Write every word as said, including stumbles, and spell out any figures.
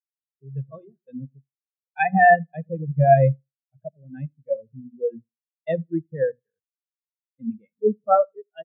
Oh yeah, I had I played with a guy a couple of nights ago who was every character in the game. It was probably I,